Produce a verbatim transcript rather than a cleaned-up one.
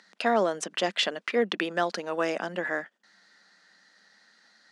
Carolyn's objection appeared to be melting away under her.